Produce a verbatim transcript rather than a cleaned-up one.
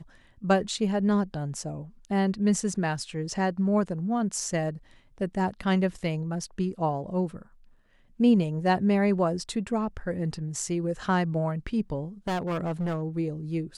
but she had not done so, and Missus Masters had more than once said that that kind of thing must be all over, meaning that Mary was to drop her intimacy with high-born people that were of no real use.